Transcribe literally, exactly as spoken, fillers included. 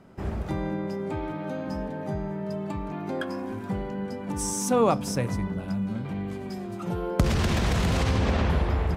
It's so upsetting, man.